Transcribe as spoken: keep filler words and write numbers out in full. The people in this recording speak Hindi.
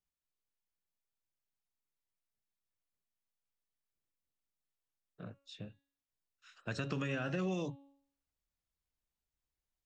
अच्छा। अच्छा, तुम्हें याद है वो